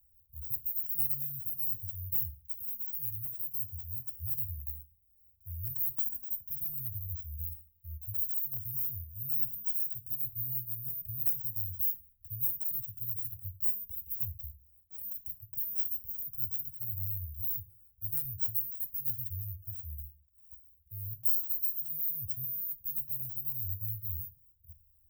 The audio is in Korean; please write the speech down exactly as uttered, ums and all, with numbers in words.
대법에서 말하는 세대의 기준과 청약에서 말하는 세대의 기준이 전혀 다릅니다. 어, 먼저 취득세부터 설명을 드리겠습니다. 어, 규제지역에서는 이미 한 채의 주택을 보유하고 있는 동일한 세대에서 두 번째로 주택을 취득할 땐 팔 퍼센트, 삼 주택부터는 십이 퍼센트의 취득세를 내야 하는데요. 이건 지방세법에서 정해놓고 있습니다. 어, 이때의 세대 기준은 주민등록법에 따른 세대를 의미하고요.